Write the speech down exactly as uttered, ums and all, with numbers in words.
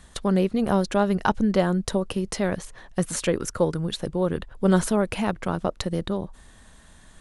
One evening I was driving up and down Torquay Terrace, as the street was called in which they boarded, when I saw a cab drive up to their door.